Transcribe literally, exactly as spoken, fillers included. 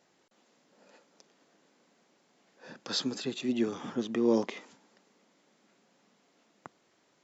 посмотреть видео разбивалки